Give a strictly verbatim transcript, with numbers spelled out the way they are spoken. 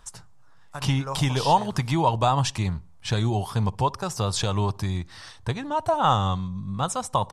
כי, כי לאונרות הגיעו ארבעה משקיעים שהיו אורחים בפודקאסט, ואז שאלו אותי, תגיד, מה אתה, מה זה הסטארט